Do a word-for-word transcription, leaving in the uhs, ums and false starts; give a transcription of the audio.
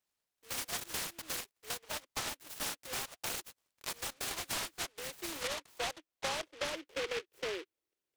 लगभग पाँच सौ बेसी लोग सब कॉर्फबॉल खेलैत छै।